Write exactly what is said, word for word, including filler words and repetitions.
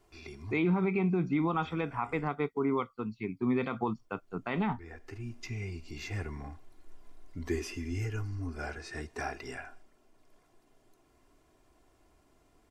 তো এইভাবে কিন্তু জীবন আসলে ধাপে ধাপে পরিবর্তনশীল, তুমি যেটা বলতে চাচ্ছ, তাই না? Beatrice y Guillermo decidieron mudarse a Italia.